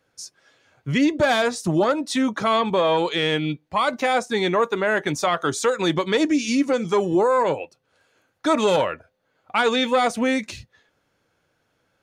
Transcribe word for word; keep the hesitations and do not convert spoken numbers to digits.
The best one two combo in podcasting in North American soccer, certainly, but maybe even the world. Good Lord. I leave last week.